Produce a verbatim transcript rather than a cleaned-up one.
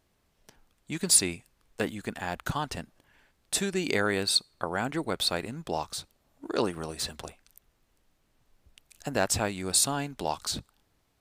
you can see that you can add content to the areas around your website in blocks really, really simply. And that's how you assign blocks